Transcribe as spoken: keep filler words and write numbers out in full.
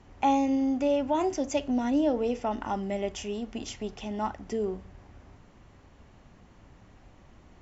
and they want to take money away from our military which we cannot do